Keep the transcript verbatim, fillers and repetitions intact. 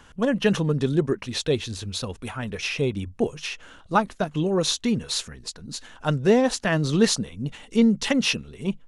When a gentleman deliberately stations himself behind a shady bush, like that Laurustinus, for instance, and there stands listening, intentionally,